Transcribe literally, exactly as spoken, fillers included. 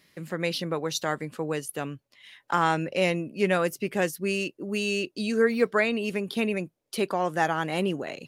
information, but we're starving for wisdom. Um, and you know, it's because we we your your brain even can't even take all of that on anyway.